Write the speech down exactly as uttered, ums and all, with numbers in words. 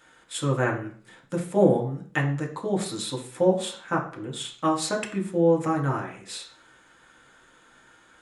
So then, the form and the causes of false happiness are set before thine eyes.